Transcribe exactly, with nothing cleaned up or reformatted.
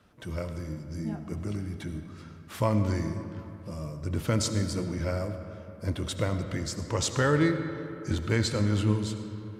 to have the, the yep. ability to fund the, uh, the defense needs that we have and to expand the peace. The prosperity is based on Israel's